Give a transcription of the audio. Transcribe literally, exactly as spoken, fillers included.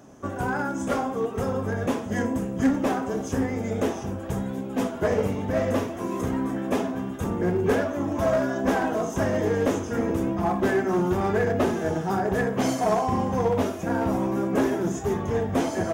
I start loving you, you got to change, baby. And every word that I say is true. I've been running and hiding all over town. I've been sneaking and